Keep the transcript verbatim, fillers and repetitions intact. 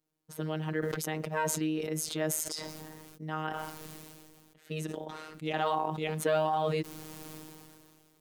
than one hundred percent capacity is just not feasible at all. Yeah. And so all these